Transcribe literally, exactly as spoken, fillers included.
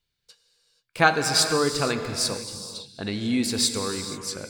Kat is a storytelling consultant and a user story researcher.